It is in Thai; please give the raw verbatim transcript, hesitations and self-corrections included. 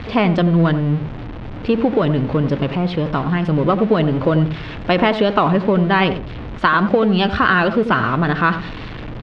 แทนจำนวนที่ผู้ป่วยหนึ่งคนจะไปแพร่เชื้อต่อให้สมมติว่าผู้ป่วยหนึ่งคนไปแพร่เชื้อต่อให้คนได้สามคนเนี้ยค่า R ก็คือสามอ่ะนะคะ